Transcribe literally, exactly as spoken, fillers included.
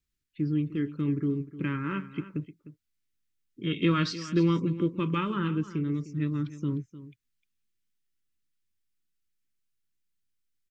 fiz um intercâmbio para a África, eu acho que isso deu uma, um pouco abalada, assim, na nossa relação.